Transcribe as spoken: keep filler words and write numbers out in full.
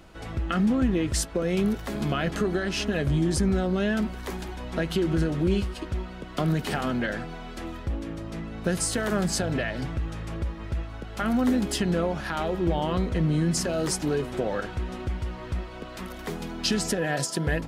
I'm going to explain my progression of using the lamp like it was a week on the calendar. Let's start on Sunday. I wanted to know how long immune cells live for. Just an estimate,